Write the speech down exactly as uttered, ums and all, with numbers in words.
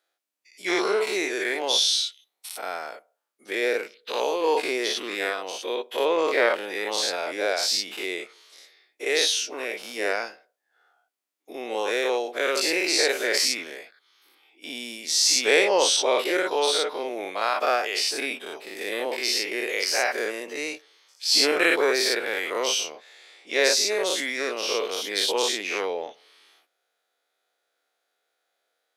yo creo que debemos uh, ver todo lo que estudiamos, todo, todo lo que aprendemos en la vida, así que es una guía, un modelo, pero tiene que ser flexible. Y si vemos cualquier cosa con un mapa estricto que tenemos que seguir exactamente, siempre puede ser peligroso. Y así hemos vivido nosotros, mi esposa y yo.